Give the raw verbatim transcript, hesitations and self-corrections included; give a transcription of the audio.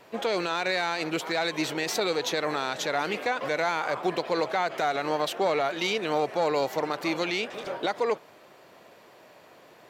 È un'area industriale dismessa dove c'era una ceramica, verrà appunto collocata la nuova scuola lì, il nuovo polo formativo lì. La collocazione